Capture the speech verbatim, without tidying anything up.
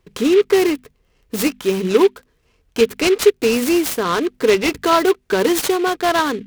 یقین کٔرتھ ز کینٛہہ لوٗکھ کتھ کٔنۍ چھ تیزی سان کریڈٹ کارڈک قرض جمع کران۔